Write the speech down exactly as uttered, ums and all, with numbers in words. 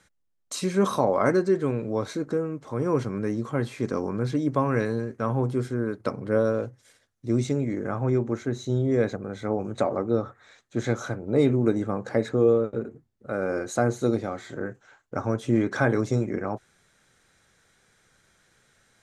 其实好玩的这种，我是跟朋友什么的一块儿去的，我们是一帮人，然后就是等着流星雨，然后又不是新月什么的时候，我们找了个就是很内陆的地方，开车呃三四个小时，然后去看流星雨，然后